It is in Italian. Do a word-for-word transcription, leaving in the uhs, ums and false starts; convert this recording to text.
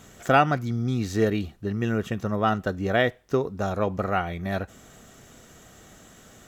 Trama di Misery del millenovecentonovanta diretto da Rob Reiner.